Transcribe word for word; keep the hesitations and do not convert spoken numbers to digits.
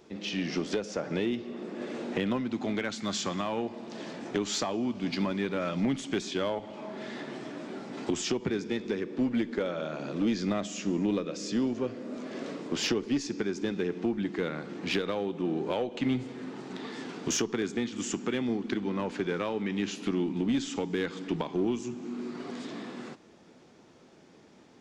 José Sarney, em nome do Congresso Nacional, eu saúdo de maneira muito especial o senhor presidente da República, Luiz Inácio Lula da Silva, o senhor vice-presidente da República, Geraldo Alckmin, o senhor presidente do Supremo Tribunal Federal, ministro Luiz Roberto Barroso,